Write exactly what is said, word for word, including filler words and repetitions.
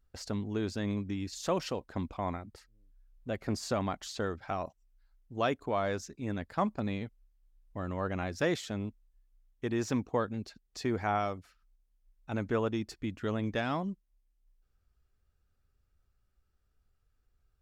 system losing the social component that can so much serve health. Likewise, in a company or an organization, it is important to have an ability to be drilling down